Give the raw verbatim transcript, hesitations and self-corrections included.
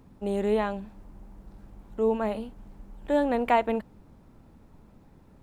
นี่หรือยังรู้ไหมเรื่องนั้นกลายเป็น